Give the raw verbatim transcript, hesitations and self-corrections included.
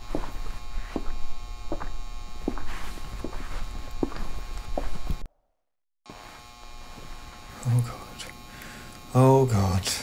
Oh God. Oh God.